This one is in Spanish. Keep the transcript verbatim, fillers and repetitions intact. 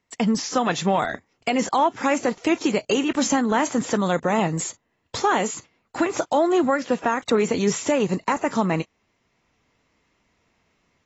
and so much more. And is all priced at fifty to eighty percent less than similar brands. Plus, Quince only works with factories that use safe and ethical manufacturing.